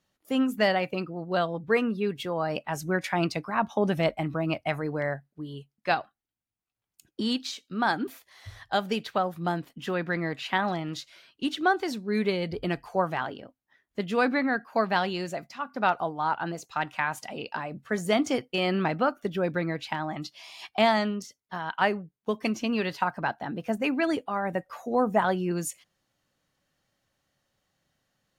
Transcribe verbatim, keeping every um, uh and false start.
things that I think will bring you joy as we're trying to grab hold of it and bring it everywhere we go. Each month of the twelve-month Joybringer Challenge, each month is rooted in a core value. The Joybringer core values I've talked about a lot on this podcast. I, I present it in my book, The Joybringer Challenge, and uh, I will continue to talk about them because they really are the core values